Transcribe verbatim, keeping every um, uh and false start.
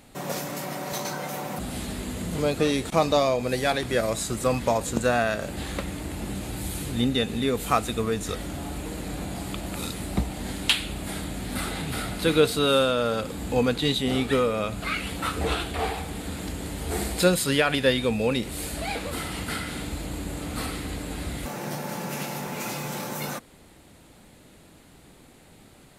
我们可以看到，我们的压力表始终保持在 零点六 帕这个位置。这个是我们进行一个真实压力的一个模拟。